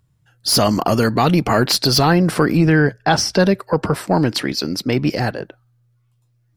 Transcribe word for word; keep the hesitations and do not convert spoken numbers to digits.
Some other body parts designed for either aesthetic or performance reasons may be added.